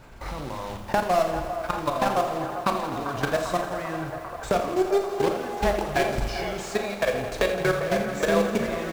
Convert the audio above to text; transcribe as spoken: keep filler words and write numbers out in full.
Hello. Hello. Hello. Hello. Hello, Georgia. That's sucker in. So, what does it take? And juicy and tender and melty.